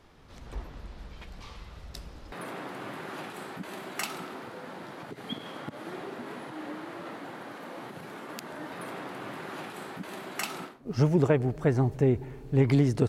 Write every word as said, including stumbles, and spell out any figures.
Je voudrais vous présenter l'église de